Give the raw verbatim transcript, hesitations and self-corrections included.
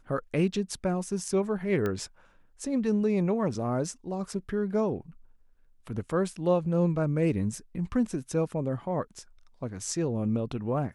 Her aged spouse's silver hairs seemed in Leonora's eyes locks of pure gold, for the first love known by maidens imprints itself on their hearts like a seal on melted wax.